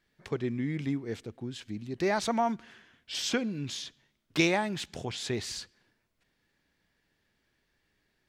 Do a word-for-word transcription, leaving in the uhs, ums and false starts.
på det nye liv efter Guds vilje. Det er som om syndens gæringsproces